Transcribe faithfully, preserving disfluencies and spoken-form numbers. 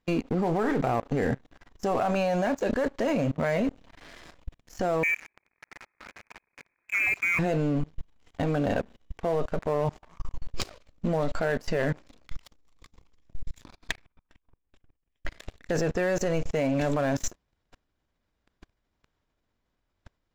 we're worried about here. So, I mean, that's a good thing, right? So, go ahead and I'm going to pull a couple more cards here. Because if there is anything, I'm going to